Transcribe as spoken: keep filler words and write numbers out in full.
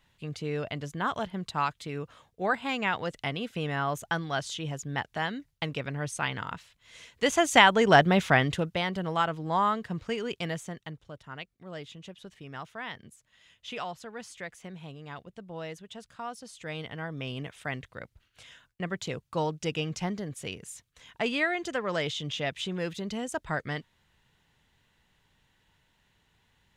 to and does not let him talk to or hang out with any females unless she has met them and given her sign-off. This has sadly led my friend to abandon a lot of long, completely innocent and platonic relationships with female friends. She also restricts him hanging out with the boys, which has caused a strain in our main friend group. Number two, gold-digging tendencies. A year into the relationship, she moved into his apartment